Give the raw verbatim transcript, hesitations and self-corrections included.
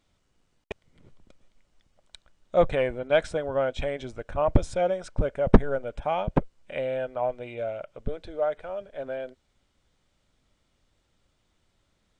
Okay, the next thing we're going to change is the compass settings. Click up here in the top and on the uh, Ubuntu icon, and then